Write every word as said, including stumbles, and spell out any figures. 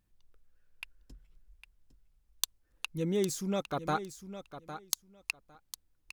Nyamiyai suna kata